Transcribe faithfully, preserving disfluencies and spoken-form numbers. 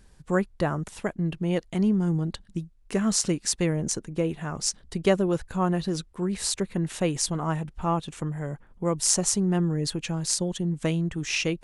Breakdown threatened me at any moment. The ghastly experience at the gatehouse, together with Carnetta's grief-stricken face when I had parted from her, were obsessing memories which I sought in vain to shake